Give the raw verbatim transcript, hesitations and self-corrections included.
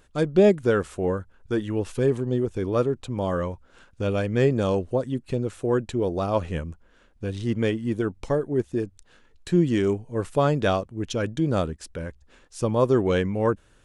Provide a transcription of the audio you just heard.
I beg, therefore, that you will favor me with a letter tomorrow, that I may know what you can afford to allow him, that he may either part with it to you or find out, which I do not expect, some other way more